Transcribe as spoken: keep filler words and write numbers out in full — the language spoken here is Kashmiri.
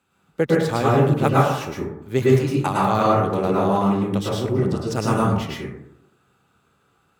پٮ۪ٹھٕ ژھایُک لقش چھُ ویکتی آکار بدلاوان یِم تصوُر منٛز ژلان چھِ